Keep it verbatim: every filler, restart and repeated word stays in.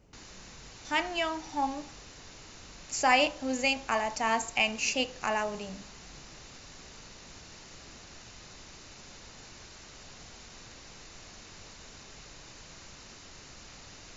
Han Yong-hong, Syed Hussein Alatas and Sheikh Alauddin.